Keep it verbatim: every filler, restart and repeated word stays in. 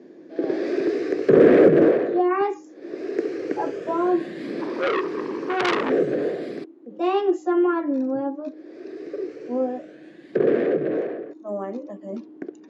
Yes, a bomb. Dang, someone, whoever. What? No one? Okay.